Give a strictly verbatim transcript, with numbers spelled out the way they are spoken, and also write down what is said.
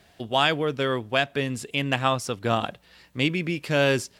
Why were there weapons in the house of God? Maybe because